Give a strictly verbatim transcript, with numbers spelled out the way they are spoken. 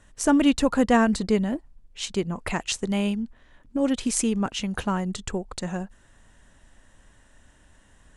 Somebody took her down to dinner. She did not catch the name, nor did he seem much inclined to talk to her.